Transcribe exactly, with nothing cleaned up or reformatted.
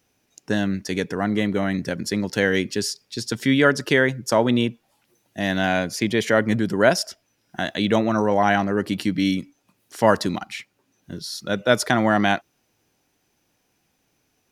them to get the run game going. Devin Singletary, just just a few yards of carry. That's all we need. And uh, C J Stroud can do the rest. Uh, you don't want to rely on the rookie Q B far too much. That, that's kind of where I'm at.